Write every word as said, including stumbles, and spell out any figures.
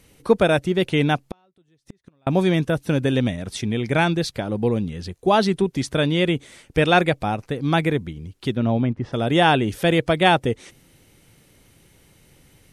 Cooperative che in appalto gestiscono la movimentazione delle merci nel grande scalo bolognese, quasi tutti stranieri, per larga parte magrebini. Chiedono aumenti salariali, ferie pagate.